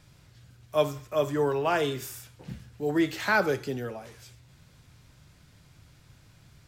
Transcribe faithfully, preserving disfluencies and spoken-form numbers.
of, of your life will wreak havoc in your life.